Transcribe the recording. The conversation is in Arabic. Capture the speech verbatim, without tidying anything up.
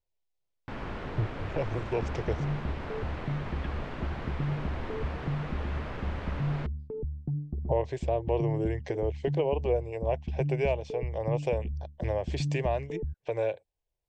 بالضبط كده. هو في ساعات برضه مديرين كده، والفكرة برضه يعني أنا معاك في الحتة دي، علشان أنا مثلا أنا ما فيش تيم عندي، فأنا